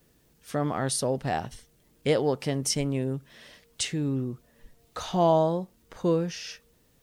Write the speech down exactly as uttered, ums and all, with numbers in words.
from our soul path. It will continue to call, push,